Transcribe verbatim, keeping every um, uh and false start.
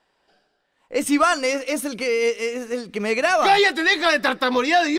Es Iván, es, es, el que, es el que me graba. ¡Cállate, deja de tartamudear!